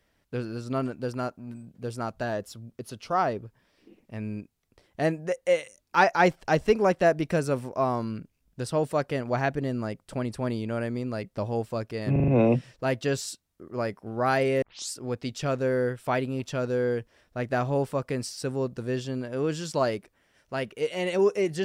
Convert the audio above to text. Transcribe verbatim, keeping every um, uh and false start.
There's there's none there's not there's not that. It's it's a tribe, and and th- it, I I I think like that because of um this whole fucking what happened in like twenty twenty. You know what I mean? Like the whole fucking mm-hmm. like just like riots with each other, fighting each other, like that whole fucking civil division. It was just like like it, and it it just.